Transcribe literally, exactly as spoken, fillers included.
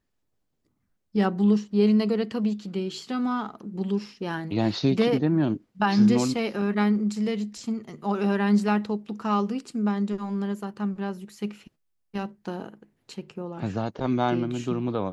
Ya bulur. Yerine göre tabii ki değişir ama bulur yani. Yani şey Bir için de demiyorum. Sizin bence or şey öğrenciler için o öğrenciler toplu kaldığı için bence onlara zaten biraz yüksek fiyat da Ha, çekiyorlar zaten diye vermeme durumu düşünüyorum. da var.